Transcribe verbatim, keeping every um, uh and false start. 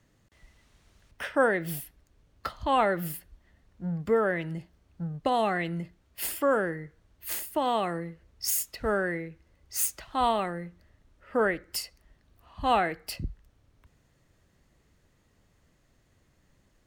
curve, carve, burn, barn, fur, far, stir, star, hurt, heart.